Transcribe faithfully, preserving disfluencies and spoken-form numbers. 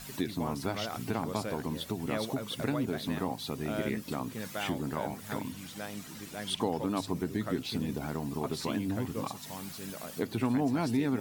Det som var värst drabbat av de stora skogsbränder som rasade i Grekland tjugo arton. Skadorna på bebyggelsen i det här området var enorma. Eftersom många lever